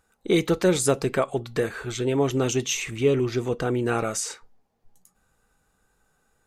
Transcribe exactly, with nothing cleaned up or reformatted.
Jej to też zatyka oddech, że nie można żyć wielu żywotami naraz.